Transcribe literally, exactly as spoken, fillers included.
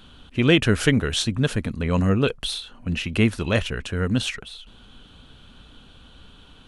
He laid her finger significantly on her lips when she gave the letter to her mistress.